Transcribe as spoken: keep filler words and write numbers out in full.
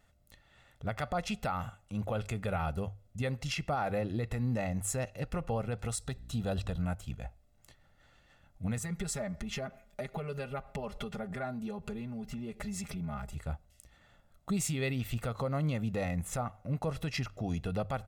La capacità, in qualche grado, di anticipare le tendenze e proporre prospettive alternative. Un esempio semplice è quello del rapporto tra grandi opere inutili e crisi climatica. Qui si verifica con ogni evidenza un cortocircuito da parte